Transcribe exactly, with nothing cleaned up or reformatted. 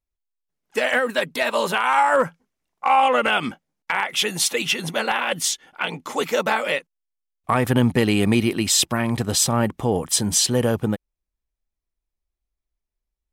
There the devils are! All of them! Action stations, my lads, and quick about it! Ivan and Billy immediately sprang to the side ports and slid open the